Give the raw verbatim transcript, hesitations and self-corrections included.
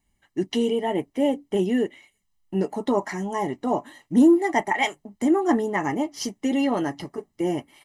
受け入れられてっていうのことを考えると、みんなが誰でもがみんながね、知ってるような曲って、